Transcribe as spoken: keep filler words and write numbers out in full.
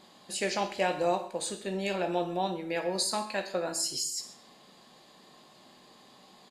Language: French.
Monsieur Jean-Pierre Door, pour soutenir l'amendement numéro cent quatre-vingt-six.